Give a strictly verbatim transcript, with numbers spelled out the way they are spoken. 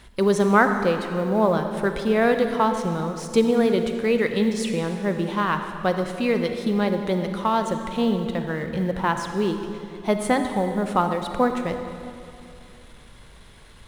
It was a marked day to Romola, for Piero di Cosimo, stimulated to greater industry on her behalf by the fear that he might have been the cause of pain to her in the past week, had sent home her father's portrait.